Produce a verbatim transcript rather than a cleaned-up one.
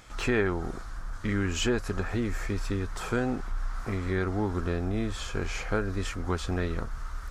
كاو يوجات الحيف في تيطفن غير وغلانيس شحال دي سكواسنايا.